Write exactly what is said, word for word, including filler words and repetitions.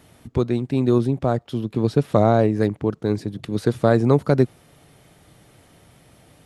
poder entender os impactos do que você faz, a importância do que você faz e não ficar